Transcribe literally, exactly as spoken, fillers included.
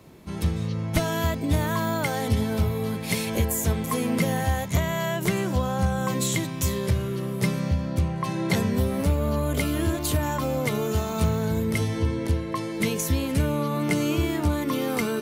But now I know it's something that everyone should do. And the road you travel on makes me lonely when you're